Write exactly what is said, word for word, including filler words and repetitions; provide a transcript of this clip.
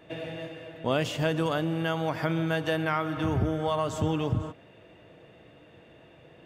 وأشهد أن محمدًا عبده ورسوله